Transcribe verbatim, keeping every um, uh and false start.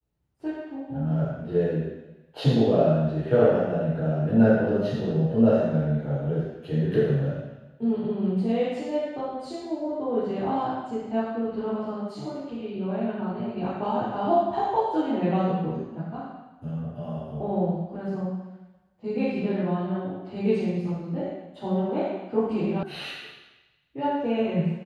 슬퍼. 아 인제 친구가 인제 휴학한다니까 맨날 보던 친구도 못 본다 생각하니까 그렇게 느꼈던가요? 음음. 제일 친했던 친구도 이제 "아 이제 대학교 들어가서는 친구들끼리 여행을 가네." 이게 약간 약간 합 합법적인 외가족이거든요 약간. 어 어. 어 그래서 되게 기대를 많이 하고 되게 재밌었는데 저녁에 그렇게 얘기하 "휴학해."